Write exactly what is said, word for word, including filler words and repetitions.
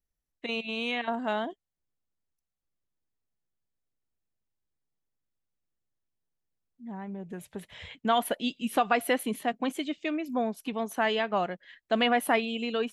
Sim, aham. Ai, meu Deus. pois- Nossa, e, e só vai ser assim, sequência de filmes bons que vão sair agora. Também vai sair Lilo e